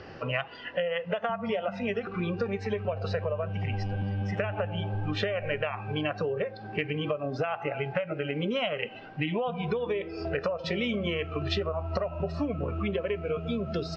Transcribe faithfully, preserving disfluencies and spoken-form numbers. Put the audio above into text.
eh, databili alla fine del quinto, inizio del quarto secolo avanti Cristo. Si tratta di lucerne da minatore che venivano usate all'interno delle miniere, dei luoghi dove le torce lignee producevano troppo fumo e quindi avrebbero intossicato